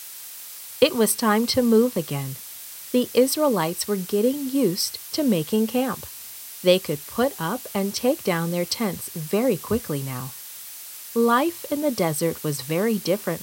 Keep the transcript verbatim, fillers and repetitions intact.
It was time to move again. The Israelites were getting used to making camp. They could put up and take down their tents very quickly now. Life in the desert was very different